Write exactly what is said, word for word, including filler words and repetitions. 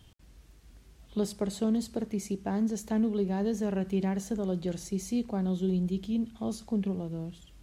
Les persones participants estan obligades a retirar-se de l'exercici quan els ho indiquin els controladors.